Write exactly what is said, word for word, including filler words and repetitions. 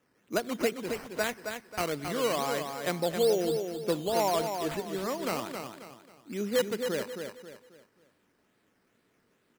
Let me take the speck out of your eye, and behold, the log is in your own eye. You hypocrite.